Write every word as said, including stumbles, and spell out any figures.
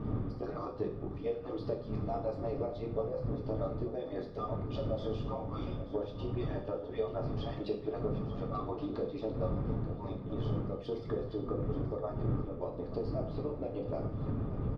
stereotypów. Jednym z takich dla nas najbardziej bolesnym stereotypem jest to, że nasze szkoły właściwie traktują nas wszędzie, któregoś było kilkadziesiąt lat temu, że to wszystko jest tylko użytkowaniem bezrobotnych. To jest absolutna nieprawda.